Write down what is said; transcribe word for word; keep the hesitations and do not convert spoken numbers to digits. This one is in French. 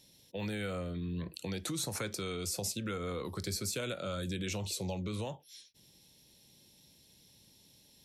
On est, euh, on est tous en fait euh, sensibles euh, au côté social, à aider les gens qui sont dans le besoin.